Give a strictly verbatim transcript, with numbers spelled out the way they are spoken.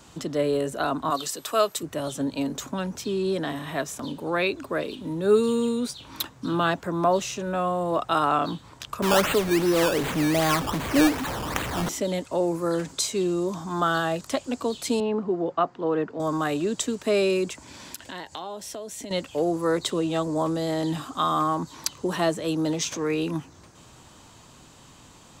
Today is um, August the twelfth, two thousand twenty, and I have some great, great news. My promotional um, commercial video is now complete. I'm sending it over to my technical team who will upload it on my YouTube page. I also sent it over to a young woman um, who has a ministry